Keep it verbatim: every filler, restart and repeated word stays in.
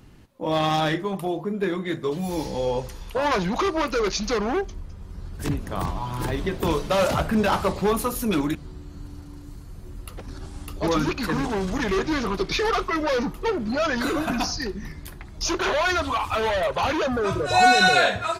와 이거 뭐 근데 여기 너무 어. 와 욕할 뻔했다 이거 진짜로? 그니까 아 이게 또 나 아 근데 아까 구원 썼으면 우리 아 저 새끼 그리고 우리 레드에서 그것도 피오라 끌고 와서 형 미안해 이거 씨 진짜 가만히 놔두고 아유 말이 안 나오더라 말이 안 나와